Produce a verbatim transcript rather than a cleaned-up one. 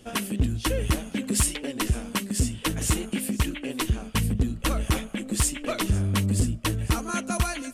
if you do anyhow, you can see anyhow, you can see. I say if you do anyhow, if you do anyhow, you can see anyhow, you can see anyhow.